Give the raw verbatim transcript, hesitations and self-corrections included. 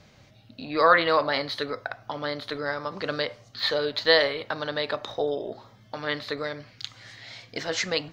you already know what my Instagram on my Instagram I'm gonna make. So today I'm gonna make a poll on my Instagram if I should make